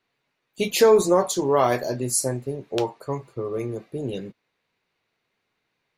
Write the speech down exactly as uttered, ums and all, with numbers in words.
He chose not to write a dissenting or concurring opinion.